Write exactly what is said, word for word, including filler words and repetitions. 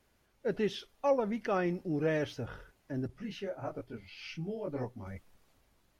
It is alle wykeinen ûnrêstich en de plysje hat it der smoardrok mei.